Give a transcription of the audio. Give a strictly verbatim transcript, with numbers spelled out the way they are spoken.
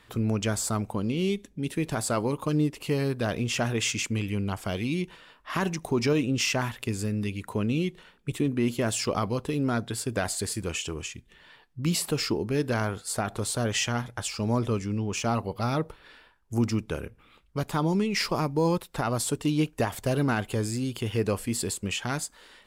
تون مجسم کنید میتونید تصور کنید که در این شهر شش میلیون نفری هر کجای این شهر که زندگی کنید میتونید به یکی از شعبات این مدرسه دسترسی داشته باشید. بیست تا شعبه در سرتاسر شهر از شمال تا جنوب و شرق و غرب وجود داره و تمام این شعبات توسط یک دفتر مرکزی که هد آفیس اسمش هست